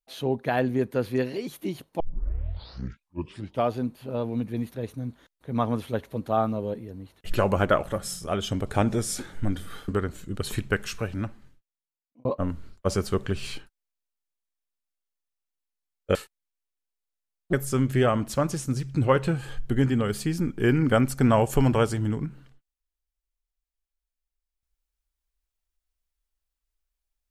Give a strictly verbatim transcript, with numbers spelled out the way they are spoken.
so geil wird, dass wir richtig plötzlich da sind, äh, womit wir nicht rechnen. Okay, machen wir das vielleicht spontan, aber eher nicht. Ich glaube halt auch, dass alles schon bekannt ist. Man über, den, über das Feedback sprechen, ne? Oh. Ähm, was jetzt wirklich... Äh, jetzt sind wir am zwanzigsten siebten Heute beginnt die neue Season in ganz genau fünfunddreißig Minuten.